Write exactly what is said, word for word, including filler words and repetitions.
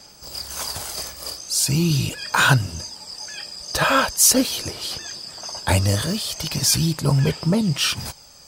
Sieh an! Tatsächlich, eine richtige Siedlung mit Menschen.